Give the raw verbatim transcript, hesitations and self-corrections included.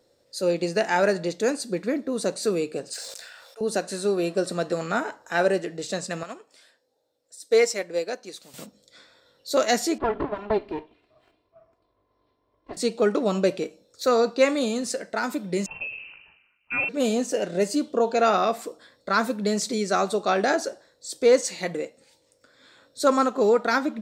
So it is the average distance between two successive vehicles. Two successive vehicles మధ్య ఉన్న average distance ని మనం space headway గా తీసుకుంటాం. So S equal to one by K. S equal to one by K. So K means traffic density. It means reciprocal of traffic density is also called as space headway. So మనకు traffic